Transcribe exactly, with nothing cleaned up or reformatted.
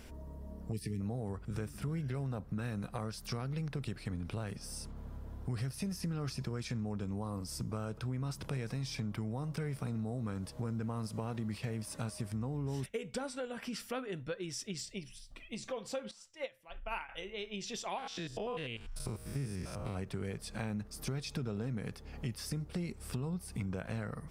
What's even more, the three grown-up men are struggling to keep him in place. We have seen similar situation more than once, but we must pay attention to one terrifying moment when the man's body behaves as if no laws... It does look like he's floating, but he's he's he's, he's gone so stiff like that. It, it, he's just arched his body. So apply to it and stretched to the limit, it simply floats in the air.